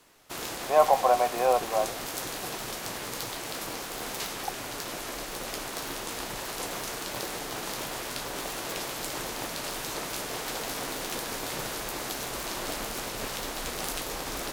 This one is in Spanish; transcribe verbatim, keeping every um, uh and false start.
Medio comprometedor igual.